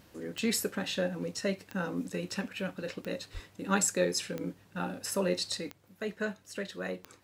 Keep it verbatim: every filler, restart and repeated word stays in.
We reduce the pressure and we take um, the temperature up a little bit. The ice goes from uh, solid to vapour straight away,